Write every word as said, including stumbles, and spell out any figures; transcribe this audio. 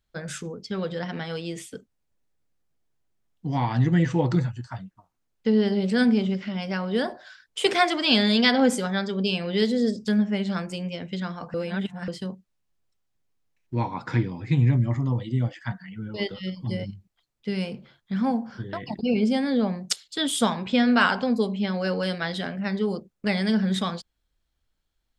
本书，其实我觉得还蛮有意思。哇，你这么一说，我更想去看一看。对对对，真的可以去看一下。我觉得去看这部电影的人应该都会喜欢上这部电影。我觉得这是真的非常经典，非常好看，而且很优秀。哇，可以哦！听你这描述，那我一定要去看看，因为我对的，对对嗯，对，然后然后对，感觉有一些那种就是爽片吧，动作片，我也我也蛮喜欢看，就我我感觉那个很爽。